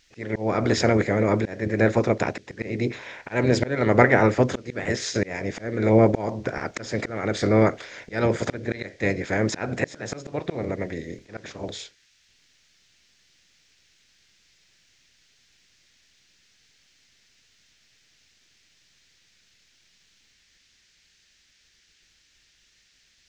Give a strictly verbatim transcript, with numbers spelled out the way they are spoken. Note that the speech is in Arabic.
كتير اللي هو قبل ثانوي كمان وقبل اعدادي، اللي هي الفتره بتاعت ابتدائي دي. انا بالنسبه لي لما برجع على الفتره دي بحس يعني فاهم اللي هو بقعد ابتسم كده مع نفسي اللي هو يعني لو الفتره دي رجعت تاني فاهم. ساعات بتحس الاحساس ده برضه ولا ما بيجيلكش خالص؟